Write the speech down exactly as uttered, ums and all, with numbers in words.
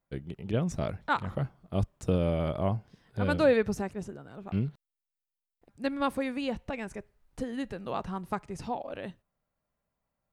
gräns här ja. kanske. Att, uh, ja. ja, men då är vi på säkra sidan i alla fall. Mm. Nej, men man får ju veta ganska tidigt ändå att han faktiskt har